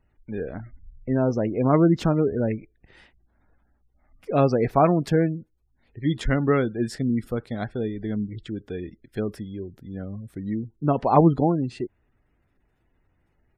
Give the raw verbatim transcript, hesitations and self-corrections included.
Yeah. And I was like, am I really trying to, like, I was like, if I don't turn, if you turn, bro, it's going to be fucking, I feel like they're going to hit you with the fail to yield, you know, for you. No, but I was going and shit.